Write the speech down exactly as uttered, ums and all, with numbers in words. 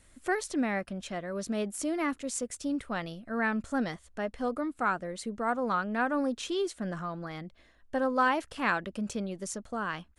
First American cheddar was made soon after sixteen twenty around Plymouth by Pilgrim Fathers who brought along not only cheese from the homeland, but a live cow to continue the supply.